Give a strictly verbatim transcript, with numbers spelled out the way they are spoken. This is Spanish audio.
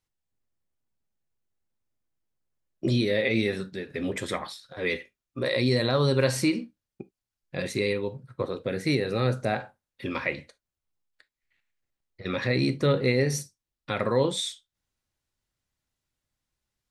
Y hay de, de- de muchos lados. A ver, ahí del lado de Brasil, a ver si hay algo, cosas parecidas, ¿no? Está el majadito. El majadito es arroz